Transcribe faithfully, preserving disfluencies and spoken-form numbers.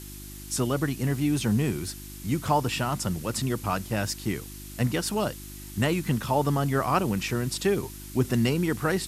Celebrity interviews or news, you call the shots on what's in your podcast queue. And guess what? Now you can call them on your auto insurance too with the Name Your Price